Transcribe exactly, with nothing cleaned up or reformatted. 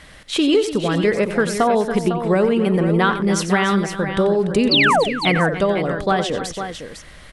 She used to wonder if her soul could be growing in the monotonous round of her dull duties and her duller pleasures.